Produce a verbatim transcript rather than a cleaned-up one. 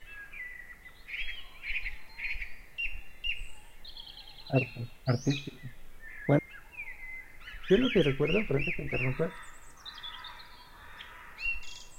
arte, artístico. Bueno, yo lo que recuerdo, perdón que te interrumpa,